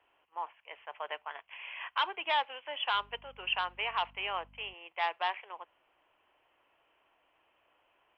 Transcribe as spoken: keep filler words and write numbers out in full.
ماسک استفاده کنن. اما دیگه از روز شنبه تا دوشنبه هفته آتی در برخی نقاط